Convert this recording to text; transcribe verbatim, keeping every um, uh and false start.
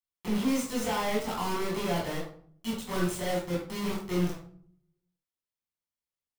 In his desire to honor the other, each one says that he has been